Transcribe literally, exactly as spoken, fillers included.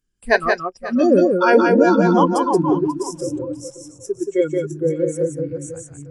Cannot, cannot, cannot. No, I will not do this to the German grace.